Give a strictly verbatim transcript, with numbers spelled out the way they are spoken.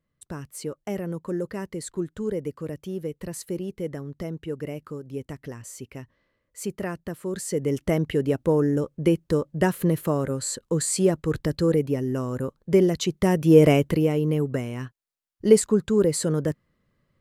spazio erano collocate sculture decorative trasferite da un tempio greco di età classica. Si tratta forse del tempio di Apollo, detto Dafneforos, ossia portatore di alloro, della città di Eretria in Eubea. Le sculture sono da